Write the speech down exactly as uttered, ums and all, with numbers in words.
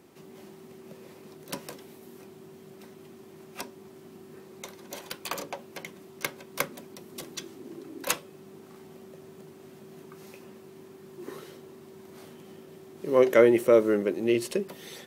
It won't go any further than it needs to.